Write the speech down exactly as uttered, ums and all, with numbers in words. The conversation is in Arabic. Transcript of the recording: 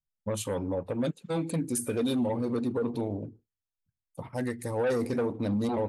ما شاء الله. طب ما انت ممكن تستغلي الموهبة دي برضو في حاجة كهواية كده وتنميها